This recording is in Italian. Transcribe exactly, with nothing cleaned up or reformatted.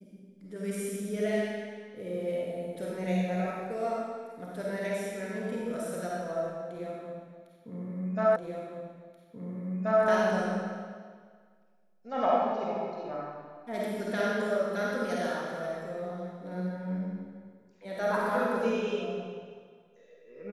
dovessi dire, eh, tornerei in Marocco, ma tornerei sicuramente in Costa d'Avorio. Mm, mm, tanto, No, no, continua, continua. eh, dico tanto, tanto mi ha dato, ecco, non- mi ha dato Ma tanto quindi tutto.